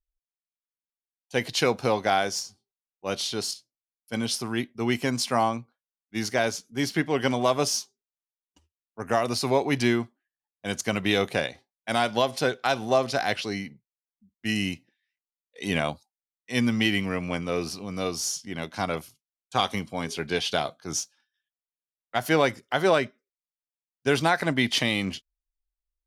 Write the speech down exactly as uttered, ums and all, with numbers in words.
take a chill pill, guys. Let's just finish the re- the weekend strong. These guys, these people are going to love us regardless of what we do, and it's going to be okay. And I'd love to, I'd love to actually be, you know, in the meeting room when those, when those, you know, kind of talking points are dished out. Cause I feel like, I feel like there's not going to be change